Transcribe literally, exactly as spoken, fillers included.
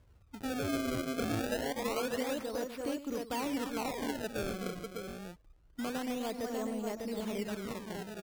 प्रत्येक रुपया मला नाही वाटत या महिन्यात मी भाडे भरणार.